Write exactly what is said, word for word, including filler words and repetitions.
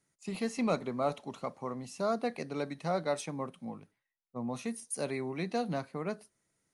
ციხესიმაგრე მართკუთხა ფორმისაა და კედლებითაა გარშემორტყმული, რომელშიც წრიული და ნახევრად